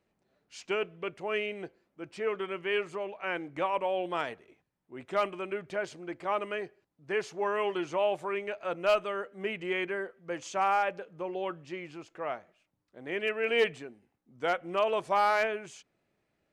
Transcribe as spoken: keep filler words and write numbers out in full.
stood between the children of Israel and God Almighty. We come to the New Testament economy. This world is offering another mediator beside the Lord Jesus Christ. And any religion that nullifies